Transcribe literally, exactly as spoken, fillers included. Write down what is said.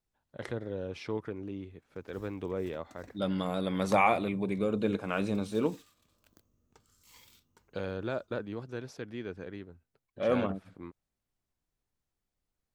اخر شو كان ليه في تقريبا دبي او حاجه. لما لما زعق للبودي جارد اللي كان عايز ينزله. آه لا لا، دي واحده لسه جديده تقريبا، مش ايوه ما عارف.